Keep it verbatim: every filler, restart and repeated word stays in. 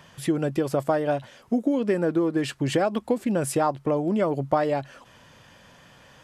Na terça-feira, o coordenador deste projeto, cofinanciado pela União Europeia,